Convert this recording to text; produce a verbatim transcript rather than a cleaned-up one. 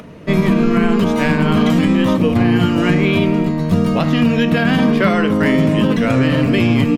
Around this town in this slow down rain, watching the time Charlie Frame is driving me